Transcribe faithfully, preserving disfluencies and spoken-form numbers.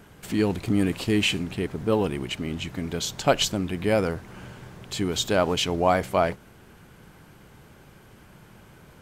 field communication capability, which means you can just touch them together to establish a Wi-Fi